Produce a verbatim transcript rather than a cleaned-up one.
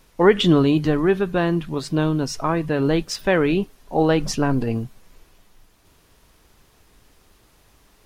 Originally, the river bend was known as either Lakes Ferry or Lakes Landing.